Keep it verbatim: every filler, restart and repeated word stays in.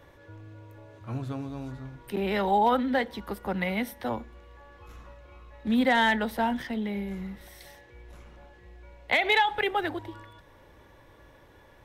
Vamos, vamos, vamos, vamos. ¿Qué onda, chicos, con esto? Mira, Los Ángeles. ¡Eh, mira, un primo de Guti!